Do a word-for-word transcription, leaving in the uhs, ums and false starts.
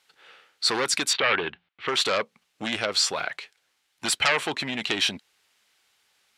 So let's get started. First up, we have Slack. This powerful communication